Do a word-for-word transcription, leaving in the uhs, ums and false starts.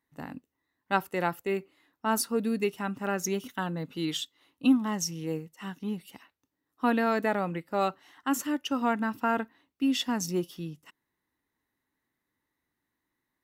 دند. رفته رفته و از حدود کمتر از یک قرن پیش این قضیه تغییر کرد. حالا در آمریکا از هر چهار نفر بیش از یکی